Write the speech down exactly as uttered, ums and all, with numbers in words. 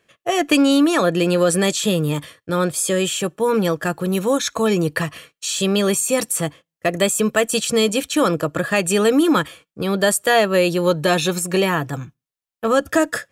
Это не имело для него значения, но он все еще помнил, как у него, школьника, щемило сердце, когда симпатичная девчонка проходила мимо, не удостаивая его даже взглядом. Вот как